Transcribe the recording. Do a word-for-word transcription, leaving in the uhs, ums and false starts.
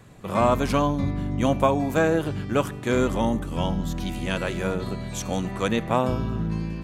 Braves gens n'y ont pas ouvert leur cœur en grand, ce qui vient d'ailleurs, ce qu'on ne connaît pas.